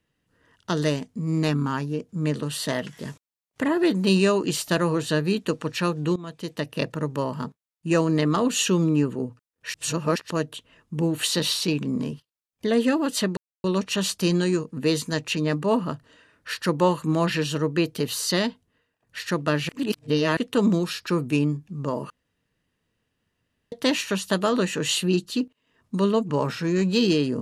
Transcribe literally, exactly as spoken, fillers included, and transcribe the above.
але немає милосердя. Праведний Йов із Старого Завіту почав думати таке про Бога. Йов не мав сумніву, що Господь був всесильний. Для Йова це було частиною визначення Бога, що Бог може зробити все, що бажає, тому що Він Бог. Те, що ставалось у світі, було Божою дією.